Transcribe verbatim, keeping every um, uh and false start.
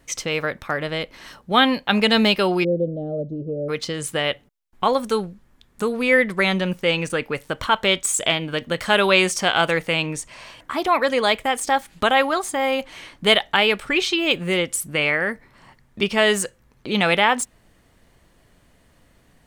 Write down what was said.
favorite part of it. One, I'm going to make a weird analogy here, which is that all of the the weird random things, like with the puppets and the, the cutaways to other things, I don't really like that stuff, but I will say that I appreciate that it's there because, you know, it adds